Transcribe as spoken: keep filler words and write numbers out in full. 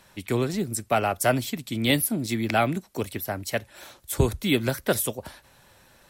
이 교르지 응직발랍 잔히르기 년성 지위 람누 고르킵 삼차 초티 럭터 속